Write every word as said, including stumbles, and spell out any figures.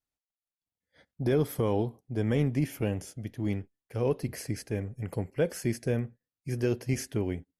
Therefore, the main difference between chaotic system and complex system is their history.